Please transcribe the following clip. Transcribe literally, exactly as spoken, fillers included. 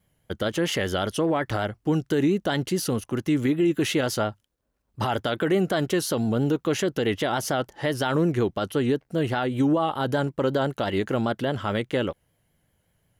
भारताच्या शेजारचो वाठार पूण तरीय तांची संस्कृती वेगळी कशी आसा? भारताकडेन तांचे संबंद कशे तरेचे आसात हें जाणून घेवपाचो यत्न ह्या युवा आदान प्रदान कार्यक्रमांतल्यान हांवें केलो.